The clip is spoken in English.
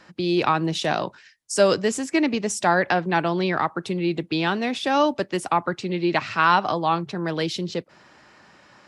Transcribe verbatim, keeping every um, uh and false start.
be on the show. So this is going to be the start of not only your opportunity to be on their show, but this opportunity to have a long-term relationship.